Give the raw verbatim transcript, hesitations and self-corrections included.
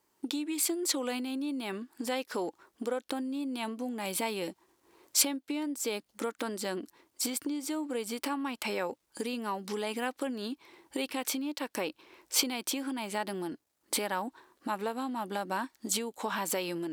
गिबिसिन सौलायनायनि नेम, जायखौ ब्रटननि नेम बुंनाय जायो, चेम्पियन जैक ब्रटनजों जिस्निजौ ब्रैजिथाम मायथाइयाव रिंआव बुलायग्राफोरनि रैखाथिनि थाखाय सिनायथि होनाय जादोंमोन, जेराव माब्लाबा माब्लाबा जिउ खहा जायोमोन।